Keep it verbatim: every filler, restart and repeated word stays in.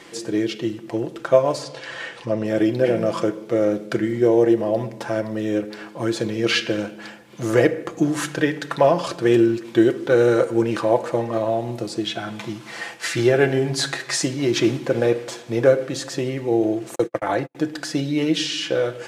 Das ist der erste Podcast. Ich kann mich erinnern, nach etwa drei Jahren im Amt haben wir unseren ersten Webauftritt gemacht, weil dort, äh, wo ich angefangen habe, das war Ende vierundneunzig, war Internet nicht etwas, das verbreitet war.